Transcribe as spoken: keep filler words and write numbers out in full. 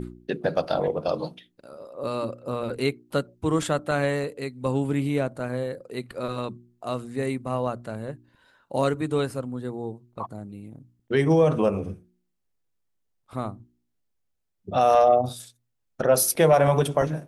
जितने पता है वो बता दो। अ, अ, एक तत्पुरुष आता है, एक बहुव्रीहि आता है, एक अ, अव्ययी भाव आता है, और भी दो है सर, मुझे वो पता नहीं है। द्विगु और द्वंद्व। हाँ। आ, रस के बारे में कुछ पढ़ा है?